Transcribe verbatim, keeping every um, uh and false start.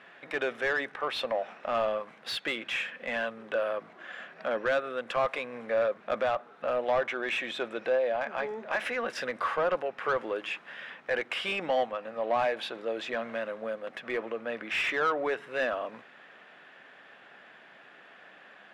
Make it a very personal uh, speech, and uh, uh, rather than talking uh, about uh, larger issues of the day, I, mm-hmm. I, I feel it's an incredible privilege at a key moment in the lives of those young men and women to be able to maybe share with them